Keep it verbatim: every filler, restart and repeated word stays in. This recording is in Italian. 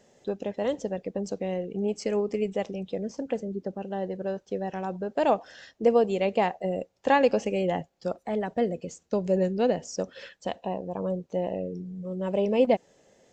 tue preferenze perché penso che inizierò a utilizzarli anch'io. Non ho sempre sentito parlare dei prodotti Veralab, però devo dire che eh, tra le cose che hai detto e la pelle che sto vedendo adesso, cioè eh, veramente eh, non avrei mai detto.